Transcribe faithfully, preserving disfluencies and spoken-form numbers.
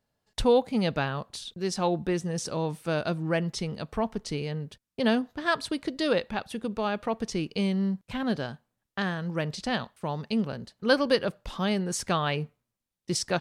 talking about this whole business of uh, of renting a property. And, you know, perhaps we could do it. Perhaps we could buy a property in Canada and rent it out from England. A little bit of pie in the sky discussion